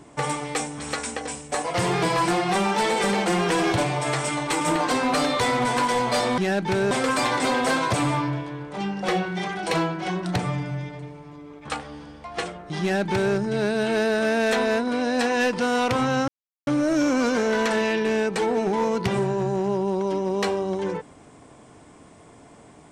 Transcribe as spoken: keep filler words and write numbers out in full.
يا بدر البدور